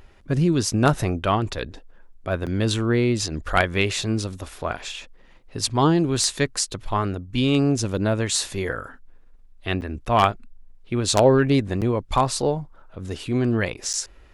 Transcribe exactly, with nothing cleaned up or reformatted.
But he was nothing daunted by the miseries and privations of the flesh. His mind was fixed upon the beings of another sphere, and in thought he was already the new apostle of the human race.